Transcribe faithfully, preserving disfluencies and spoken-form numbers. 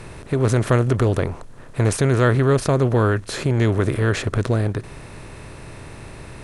It was in front of the building, and as soon as our hero saw the words, he knew where the airship had landed.